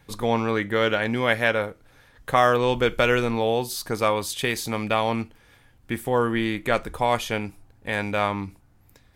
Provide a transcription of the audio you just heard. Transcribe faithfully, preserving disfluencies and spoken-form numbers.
was going really good. I knew I had a car a little bit better than Lowell's because I was chasing them down before we got the caution, and um,